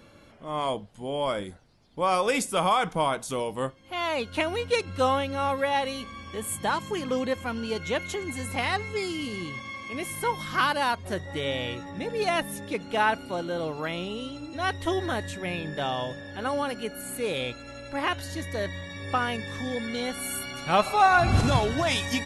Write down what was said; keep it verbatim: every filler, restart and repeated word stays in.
Oh boy. Well, at least the hard part's over. Hey, can we get going already? The stuff we looted from the Egyptians is heavy. And it's so hot out today. Maybe ask your God for a little rain. Not too much rain, though. I don't want to get sick. Perhaps just a fine, cool mist. Have fun! No, wait! You